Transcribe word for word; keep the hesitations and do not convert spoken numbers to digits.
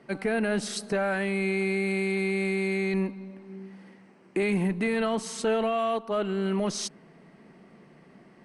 نستعين اهدنا الصراط المستقيم